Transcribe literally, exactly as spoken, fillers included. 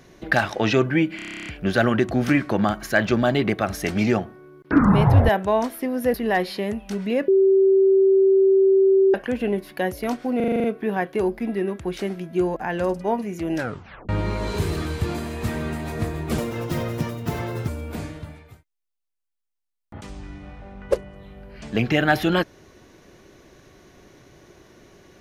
Car aujourd'hui, nous allons découvrir comment Sadio Mané dépense ses millions. Mais tout d'abord, si vous êtes sur la chaîne, n'oubliez pas la cloche de notification pour ne plus rater aucune de nos prochaines vidéos. Alors, bon visionnage. L'international